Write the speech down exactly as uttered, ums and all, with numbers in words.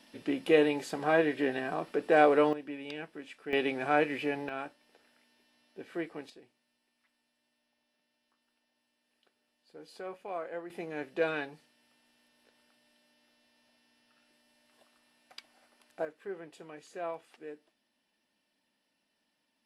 You'd be getting some hydrogen out, but that would only be the amperage creating the hydrogen, not the frequency. So, so far, everything I've done, I've proven to myself that